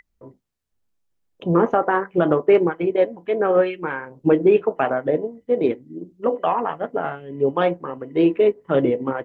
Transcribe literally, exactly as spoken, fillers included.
nói sao ta, lần đầu tiên mà đi đến một cái nơi mà mình đi không phải là đến cái điểm lúc đó là rất là nhiều mây, mà mình đi cái thời điểm mà